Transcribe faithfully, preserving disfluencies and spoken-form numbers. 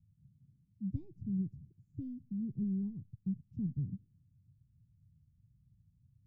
That would save you a lot of trouble.